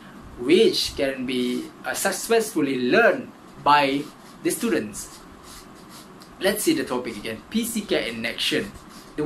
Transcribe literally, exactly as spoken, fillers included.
which can be uh, successfully learned by the students. Let's see the topic again. P C care in action.